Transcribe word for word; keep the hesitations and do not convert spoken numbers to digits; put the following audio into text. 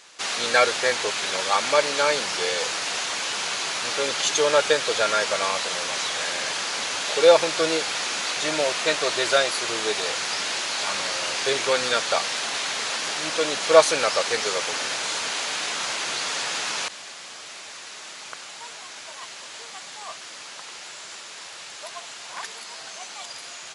になるテントっていうのがあんまりないんで、本当に貴重なテントじゃないかなと思いますね。これは本当に自分もテントをデザインする上であの勉強になった、本当にプラスになったテントだと思います。